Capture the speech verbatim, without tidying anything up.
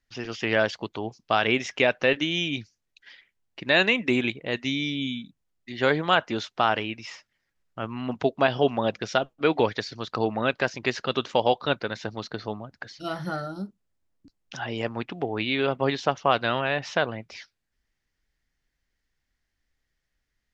Não sei se você já escutou. Paredes, que é até de. Que não é nem dele, é de, de Jorge Mateus, Paredes. É um pouco mais romântica, sabe? Eu gosto dessas músicas românticas, assim, que esse cantor de forró cantando essas músicas românticas. Aham. Aí é muito boa. E a voz do Safadão é excelente.